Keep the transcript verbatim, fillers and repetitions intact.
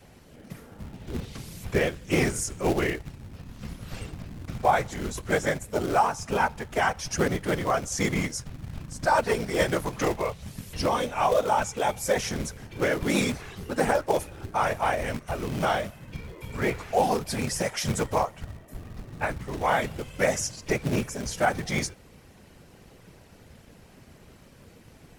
There is a way. Byju's presents the Last Lap to Catch twenty twenty-one series, starting the end of October. Join our Last Lap sessions where we, with the help of I I M alumni, break all three sections apart and provide the best techniques and strategies